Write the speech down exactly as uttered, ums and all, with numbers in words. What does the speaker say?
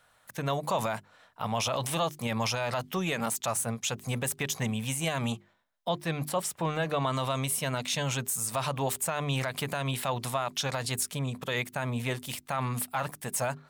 Akty naukowe, a może odwrotnie, może ratuje nas czasem przed niebezpiecznymi wizjami. O tym, co wspólnego ma nowa misja na Księżyc z wahadłowcami, rakietami V dwa czy radzieckimi projektami wielkich tam w Arktyce,